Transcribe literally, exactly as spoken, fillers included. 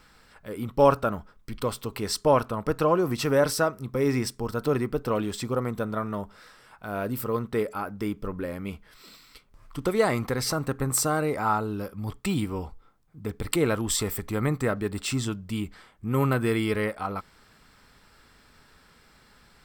eh, importano piuttosto che esportano petrolio. Viceversa, i paesi esportatori di petrolio sicuramente andranno eh, di fronte a dei problemi. Tuttavia è interessante pensare al motivo del perché la Russia effettivamente abbia deciso di non aderire alla